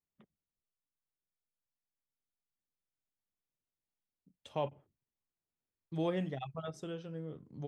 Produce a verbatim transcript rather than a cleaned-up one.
Top. Wohin? Japan hast du da schon? irgendwo-